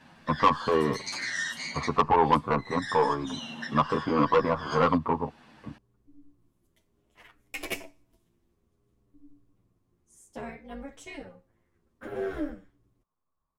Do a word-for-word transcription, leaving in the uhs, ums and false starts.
Entonces, me siento un poco contra el tiempo y no sé si me podría asesorar un poco. Start number two.